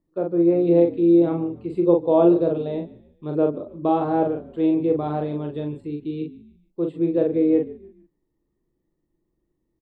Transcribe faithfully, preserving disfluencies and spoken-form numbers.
का तो यही है कि हम किसी को कॉल कर लें, मतलब बाहर ट्रेन के बाहर इमरजेंसी की कुछ भी करके ये